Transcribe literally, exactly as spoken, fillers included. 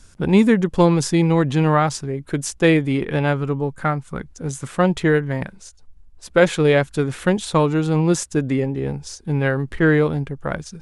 But neither diplomacy nor generosity could stay the inevitable conflict as the frontier advanced, especially after the French soldiers enlisted the Indians in their imperial enterprises.